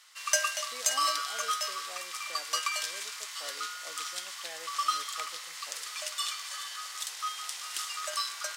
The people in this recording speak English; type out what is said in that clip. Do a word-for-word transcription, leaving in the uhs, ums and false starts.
The only other statewide established political parties are the Democratic and Republican parties.